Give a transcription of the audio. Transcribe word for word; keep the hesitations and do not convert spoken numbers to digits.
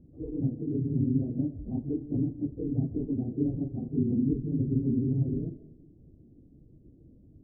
आप लोग समझ सकते हैं कि आप लोग को दाखिला का काफी लंबे समय देखने को मिल रहा है।